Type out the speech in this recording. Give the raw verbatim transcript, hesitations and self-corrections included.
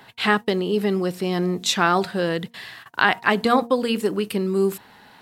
happen even within childhood. I, I don't believe that we can move